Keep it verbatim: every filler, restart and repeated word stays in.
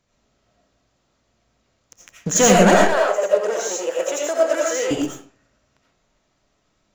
Джой, давай с тобой дружить, я хочу с тобой дружить.